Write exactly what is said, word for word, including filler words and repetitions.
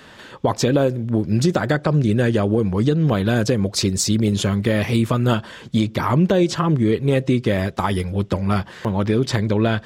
或者咧會唔知大家今年咧又會唔會因為咧即係目前市面上嘅氣氛啦，而減低參與呢一啲嘅大型活動啦。我哋都請到咧